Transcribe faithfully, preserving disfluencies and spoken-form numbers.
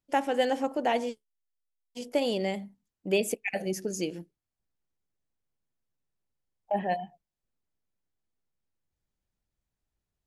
tá fazendo a faculdade de T I, né? Desse caso exclusivo. Aham.